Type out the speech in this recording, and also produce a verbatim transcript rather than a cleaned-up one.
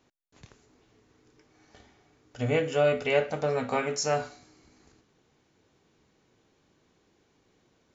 Привет, Джой, приятно познакомиться.